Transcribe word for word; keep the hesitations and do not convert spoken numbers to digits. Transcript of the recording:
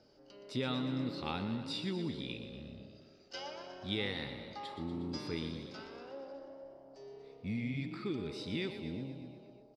江寒秋影雁初飞，渔客携湖